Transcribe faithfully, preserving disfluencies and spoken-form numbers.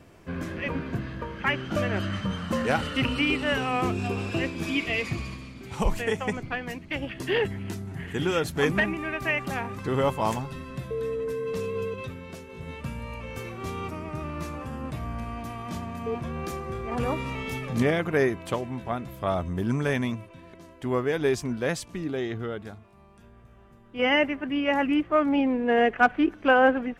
seksten minutter. Ja. Det er Lise og næsten lige dage. Okay. Så jeg står med tre mennesker. Det lyder spændende. Om fem minutter, så er jeg klar. Du hører fra mig. Ja, hallo? Ja, goddag. Torben Brandt fra Mellemlanding. Du var ved at læse en lastbil af, hørte jeg. Ja, det er fordi, jeg har lige fået min øh, grafikplade, så vi